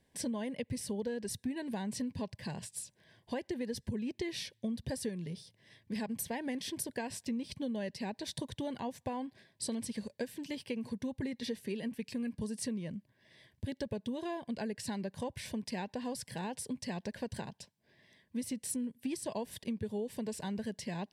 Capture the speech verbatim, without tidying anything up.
zur neuen Episode des Bühnenwahnsinn-Podcasts. Heute wird es politisch und persönlich. Wir haben zwei Menschen zu Gast, die nicht nur neue Theaterstrukturen aufbauen, sondern sich auch öffentlich gegen kulturpolitische Fehlentwicklungen positionieren. Britta Badura und Alexander Kropsch vom Theaterhaus Graz und Theater Quadrat. Wir sitzen wie so oft im Büro von Das andere Theater